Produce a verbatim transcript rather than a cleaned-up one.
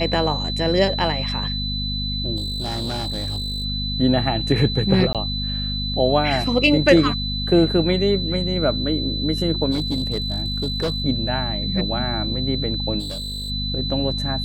ตลอดจะเลือกอะไรคะอืมง่ายมากเลยครับ กินอาหารจืดไปอืตมลอด เพราะว่าเพราะกินจเป็นริงๆ คือคือไม่ได้ไม่ได้แบบไม่ไม่ใช่คนไม่กินเผ็ดนะ คือก็กินได้ อืแต่มว่าไม่ได้เป็นคนแบบเฮ้ยต้องรสชาติ